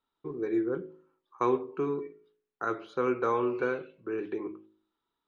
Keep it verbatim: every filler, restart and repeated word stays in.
very well how to upside down the building.